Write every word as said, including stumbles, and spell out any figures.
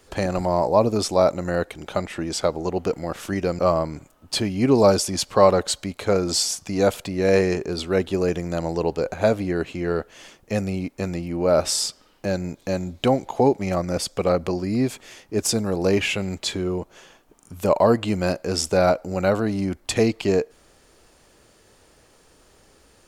Panama, a lot of those Latin American countries have a little bit more freedom um, to utilize these products because the F D A is regulating them a little bit heavier here in the in the U S And and don't quote me on this, but I believe it's in relation to the argument is that whenever you take it